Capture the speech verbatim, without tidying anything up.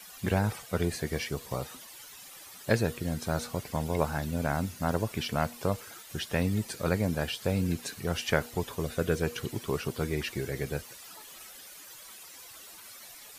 Gráf a részeges jobbhalf. ezerkilencszázhatvan-valahány nyarán már Vak is látta, hogy Steinitz, a legendás Steinitz-Jasszák-Podhola fedezet utolsó tagja is kiöregedett.